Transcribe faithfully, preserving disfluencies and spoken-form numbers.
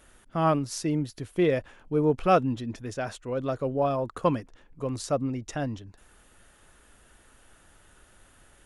Hans seems to fear we will plunge into this asteroid like a wild comet gone suddenly tangent.